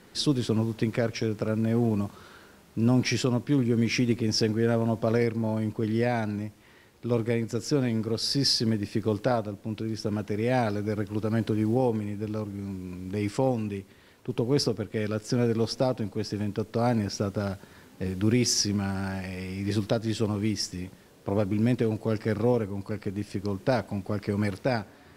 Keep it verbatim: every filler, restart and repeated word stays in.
I studi sono tutti in carcere tranne uno, non ci sono più gli omicidi che insanguinavano Palermo in quegli anni, l'organizzazione è in grossissime difficoltà dal punto di vista materiale, del reclutamento di uomini, dei fondi, tutto questo perché l'azione dello Stato in questi ventotto anni è stata eh, durissima e i risultati si sono visti, probabilmente con qualche errore, con qualche difficoltà, con qualche omertà,